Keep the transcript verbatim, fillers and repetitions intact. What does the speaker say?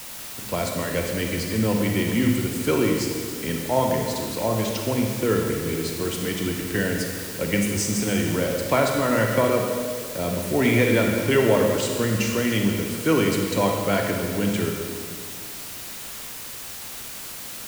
Plassmeyer got to make his M L B debut for the Phillies in August. It was August twenty-third when he made his first Major League appearance against the Cincinnati Reds. Plassmeyer and I are caught up uh, before he headed down to Clearwater for spring training with the Phillies. We talked back in the winter